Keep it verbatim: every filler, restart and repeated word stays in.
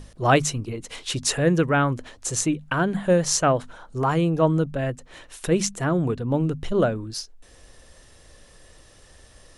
Lighting it, she turned around to see Anne herself lying on the bed, face downward among the pillows.